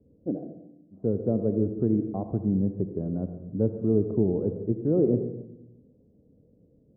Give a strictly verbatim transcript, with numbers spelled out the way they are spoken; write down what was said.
Or not. So it sounds like it was pretty opportunistic then. That's that's really cool. It's it's really it's